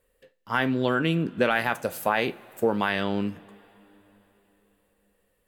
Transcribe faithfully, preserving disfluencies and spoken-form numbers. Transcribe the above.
I'm learning that I have to fight for my own